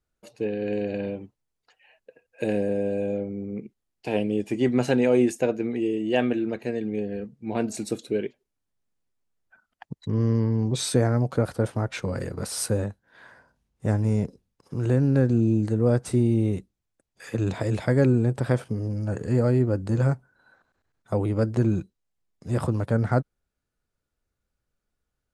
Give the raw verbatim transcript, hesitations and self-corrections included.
آآ آمم يعني تجيب مثلًا إيه آي يستخدم ي يعمل مكان الم مهندس الsoftware. إمم، بُص يعني أنا ممكن أختلف معاك شوية، بس يعني لأن ال دلوقتي الح الحاجة اللي أنت خايف من إيه آي يبدلها أو يبدل ياخد مكان حد